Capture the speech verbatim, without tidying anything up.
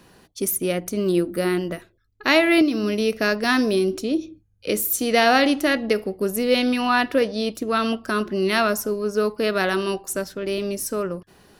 Kisiatini, Uganda. Irene Muliika agambye nti essira balitadde ku kuziba emiwaato egiyitibwamu kampuni n'abasuubuzi okwebalama okusasula emisolo.